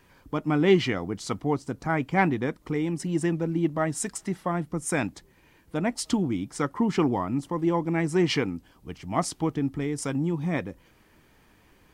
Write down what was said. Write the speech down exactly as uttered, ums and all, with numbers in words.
But Malaysia, which supports the Thai candidate, claims he is in the lead by sixty-five percent. The next two weeks are crucial ones for the organization, which must put in place a new head.